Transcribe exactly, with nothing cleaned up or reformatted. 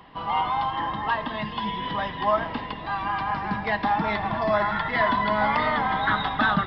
Life ain't easy, playboy. You got to play it as hard as you dare, you know what I mean? I'm about